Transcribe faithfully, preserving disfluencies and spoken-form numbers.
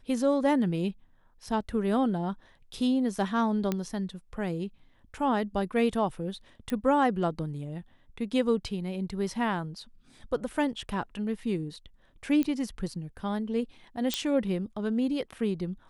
His old enemy, Satouriona, keen as a hound on the scent of prey, tried by great offers to bribe Laudonnière to give Outinho into his hands, but the French captain refused, treated his prisoner kindly, and assured him of immediate freedom